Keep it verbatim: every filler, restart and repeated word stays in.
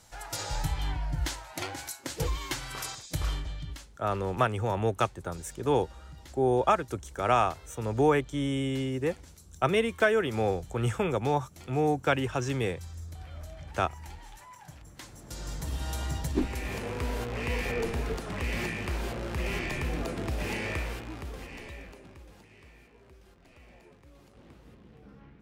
あの、まあ、日本は儲かってたんですけど、こうある時からその貿易でアメリカよりもこう日本がもう儲かり始めた。